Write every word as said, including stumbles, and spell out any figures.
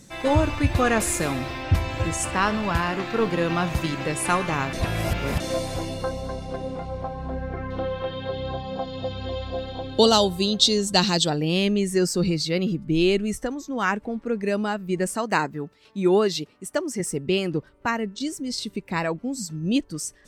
Corpo e coração. Está no ar o programa Vida Saudável. Olá, ouvintes da Rádio Alemes, eu sou Regiane Ribeiro e estamos no ar com o programa Vida Saudável. E hoje estamos recebendo, para desmistificar alguns mitos,